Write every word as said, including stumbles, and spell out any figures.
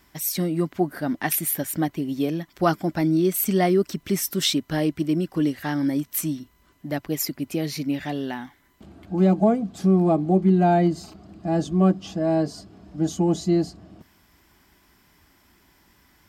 un programme assistance matérielle pour accompagner Silayo qui plus touché par l'épidémie choléra en Haïti, d'après le secrétaire général là. We are going to uh, mobilize as much as resources.